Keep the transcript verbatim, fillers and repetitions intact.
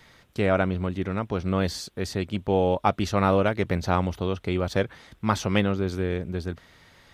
que ahora mismo el Girona pues no es ese equipo apisonadora que pensábamos todos que iba a ser más o menos desde, desde el...